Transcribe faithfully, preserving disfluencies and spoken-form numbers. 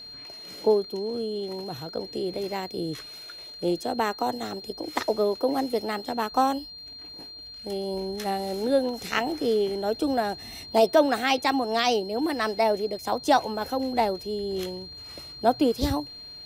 Cô chú mở công ty đây ra thì, thì cho bà con làm thì cũng tạo công ăn việc làm cho bà con. Thì là lương tháng thì nói chung là ngày công là hai trăm một ngày, nếu mà làm đều thì được sáu triệu, mà không đều thì nó tùy theo.